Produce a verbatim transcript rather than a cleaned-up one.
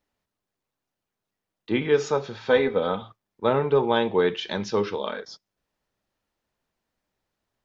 Do yourself a favor, learn the language and socialize.